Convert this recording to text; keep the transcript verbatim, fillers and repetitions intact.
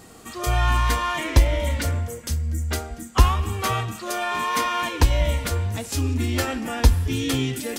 crying. I'm not crying. I soon be on my feet again.